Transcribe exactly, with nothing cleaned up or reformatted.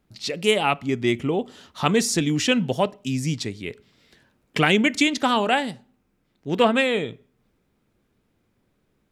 जगह आप ये देख लो, हमें सोल्यूशन बहुत ईजी चाहिए। क्लाइमेट चेंज कहाँ हो रहा है? वो तो हमें